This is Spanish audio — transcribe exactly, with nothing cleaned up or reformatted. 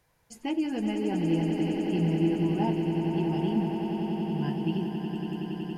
Ministerio de Medio Ambiente y Medio Rural y Marino, Madrid.